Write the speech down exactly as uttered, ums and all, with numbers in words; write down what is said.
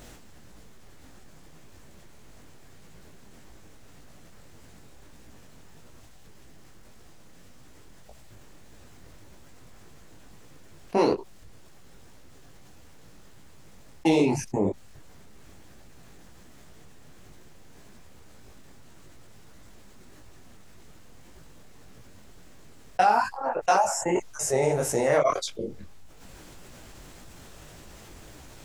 Hum, sim, sim. Tá, tá sim, tá sim, tá sim, é ótimo.